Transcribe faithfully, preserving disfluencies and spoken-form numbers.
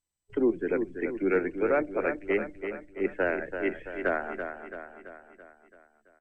de la arquitectura electoral para que esa, esa